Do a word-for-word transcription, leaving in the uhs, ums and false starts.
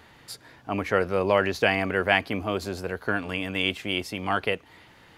um, which are the largest diameter vacuum hoses that are currently in the H V A C market.